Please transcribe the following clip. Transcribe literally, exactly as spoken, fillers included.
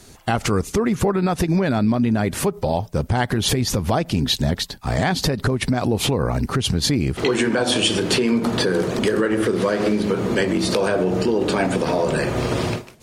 After a thirty-four to nothing win on Monday Night Football, the Packers face the Vikings next. I asked head coach Matt LaFleur on Christmas Eve. What was your message to the team to get ready for the Vikings, but maybe still have a little time for the holiday?